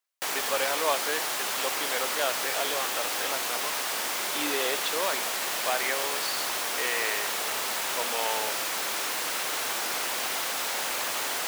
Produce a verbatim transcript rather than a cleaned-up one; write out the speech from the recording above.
Mi pareja lo hace, es lo primero que hace al levantarse de la cama, y de hecho hay varios eh, como